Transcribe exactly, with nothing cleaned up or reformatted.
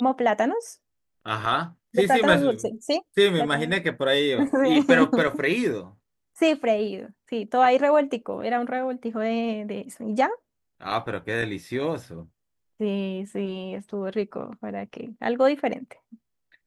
como plátanos, Ajá. de Sí, sí, me, plátano dulce, ¿sí? sí, me Plátano. imaginé que por ahí iba. Y, pero, pero freído. Sí, freído, sí, todo ahí revueltico, era un revoltijo de, de eso. ¿Y ya? Ah, pero qué delicioso. Sí, sí, estuvo rico, ¿para qué? Algo diferente.